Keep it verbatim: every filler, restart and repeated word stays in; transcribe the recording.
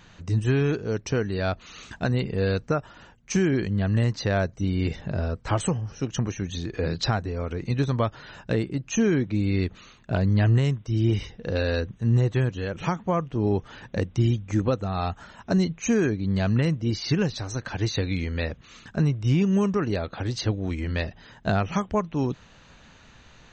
딘주 트리아 아니 다 주 냠내차디 다소 숙청부슈지 차대요. 인도선 봐 주기 냠내디 네드르 학바도 디 규바다 아니 주기 냠내디 실을 자서 가르치기 유매 아니 디 문돌이야 가르치고 유매 학바도